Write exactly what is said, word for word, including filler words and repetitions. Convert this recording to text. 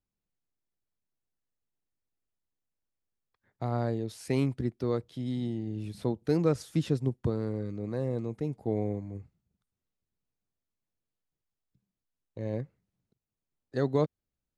Ah, eu sempre tô aqui soltando as fichas no pano, né? Não tem como. É. Eu gosto.